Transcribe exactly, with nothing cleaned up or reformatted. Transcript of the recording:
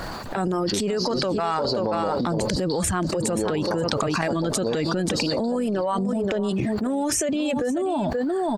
あの着ることがあの例えばお散歩ちょっと行くとか買い物ちょっと行く時に多いのは本当にノースリーブの